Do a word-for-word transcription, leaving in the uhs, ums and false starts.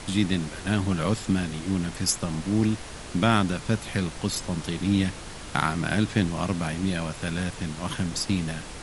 مسجد بناه العثمانيون في اسطنبول بعد فتح القسطنطينية عام ألف وأربعمائة وثلاث وخمسين